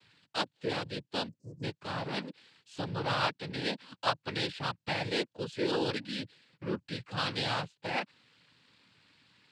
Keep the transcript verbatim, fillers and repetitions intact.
सम्राट ने अपने शा पहले कुछ और की रोटी खाने आस्ते